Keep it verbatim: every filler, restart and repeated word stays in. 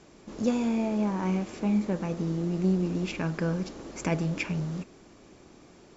ya ya ya ya I have friends whereby they really really struggle studying Chinese